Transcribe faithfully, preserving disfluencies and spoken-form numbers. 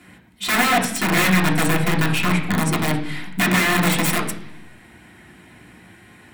Jamais la petite Irène avec des affaires de rechange pour nos élèves, d'intérieur des chaussettes.